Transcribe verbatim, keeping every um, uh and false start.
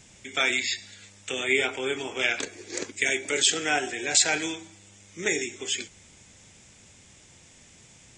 En el país todavía podemos ver que hay personal de la salud, médicos y